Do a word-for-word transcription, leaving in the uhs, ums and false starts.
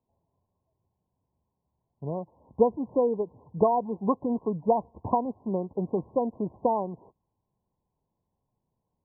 You know, it doesn't say that God was looking for just punishment and so sent his son